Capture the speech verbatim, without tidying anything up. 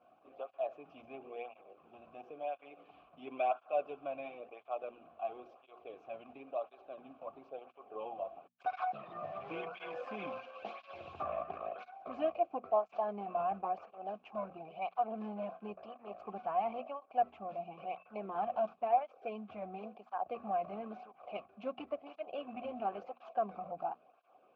तो जब ऐसी चीज़ें हुए हैं, जैसे मैं अभी ये मैप का जब मैंने देखा था, आई वाज की ओके सेवनटीन्थ अगस्त नाइनटीन फोर्टी सेवन को ड्रॉ हुआ था। बीबीसी बुजुर्ग के फुटबॉल स्टार नेमार बार्सिलोना छोड़ गए हैं और उन्होंने अपने टीममेट्स को बताया है कि वो क्लब छोड़ रहे हैं। नेमार अब पेरिस सेंट जर्मेन के साथ एक मुआहदे में मसरूफ थे, जो कि तकरीबन एक बिलियन डॉलर से कुछ कम का होगा।